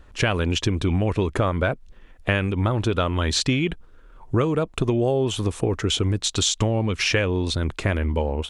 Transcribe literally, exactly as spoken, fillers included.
challenged him to mortal combat, and, mounted on my steed, rode up to the walls of the fortress amidst a storm of shells and cannonballs.